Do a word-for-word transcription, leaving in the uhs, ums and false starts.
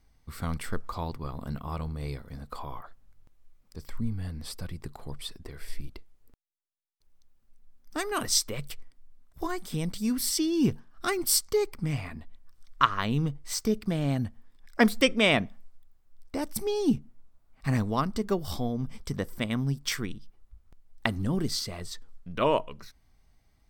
who found Trip Caldwell and Otto Mayer in the car. The three men studied the corpse at their feet. I'm not a stick. Why can't you see? I'm Stickman. I'm Stickman. I'm Stickman. That's me. And I want to go home to the family tree. A notice says, dogs